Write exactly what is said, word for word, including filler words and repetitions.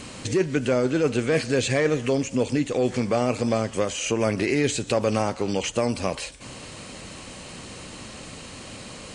Dit beduidde dat de weg des heiligdoms nog niet openbaar gemaakt was, zolang de eerste tabernakel nog stand had.